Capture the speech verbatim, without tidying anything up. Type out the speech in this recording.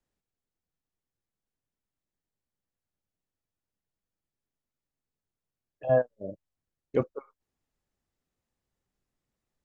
É, eu,